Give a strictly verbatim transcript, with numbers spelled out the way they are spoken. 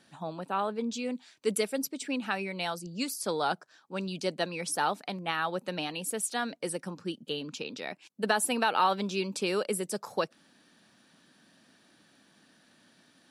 home with Olive and June, the difference between how your nails used to look when you did them yourself and now with the Mani system is a complete game changer. The best thing about Olive and June too is it's a quick